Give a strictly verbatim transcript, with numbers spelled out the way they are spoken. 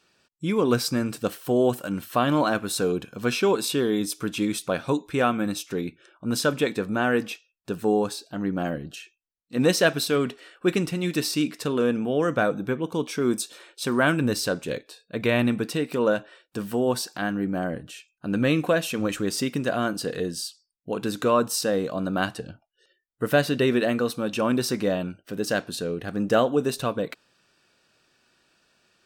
You are listening to the fourth and final episode of a short series produced by Hope P R Ministry on the subject of marriage, divorce, and remarriage. In this episode, we continue to seek to learn more about the biblical truths surrounding this subject, again in particular, divorce and remarriage. And the main question which we are seeking to answer is, what does God say on the matter? Professor David Engelsmer joined us again for this episode, having dealt with this topic.